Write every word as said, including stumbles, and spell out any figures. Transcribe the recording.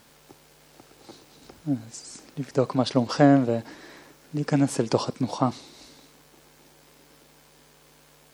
אז לבדוק מה שלומכם ולהיכנס אל תוך התנוחה.